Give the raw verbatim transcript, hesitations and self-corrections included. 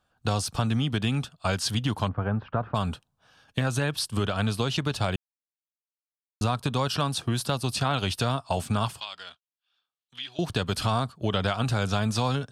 das pandemiebedingt als Videokonferenz stattfand. Er selbst würde eine solche Beteiligung, sagte Deutschlands höchster Sozialrichter auf Nachfrage. Wie hoch der Betrag oder der Anteil sein soll,